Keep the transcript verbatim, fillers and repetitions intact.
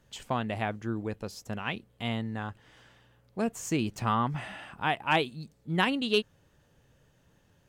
It's fun to have Drew with us tonight. And uh, let's see, Tom. I, I ninety-eight